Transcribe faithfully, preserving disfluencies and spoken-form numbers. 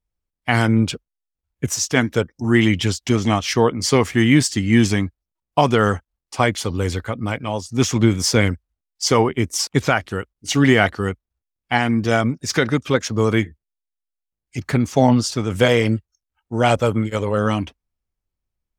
And it's a stent that really just does not shorten. So if you're used to using other types of laser cut nitinols, this will do the same. So it's it's accurate. It's really accurate. And um, it's got good flexibility. It conforms to the vein rather than the other way around.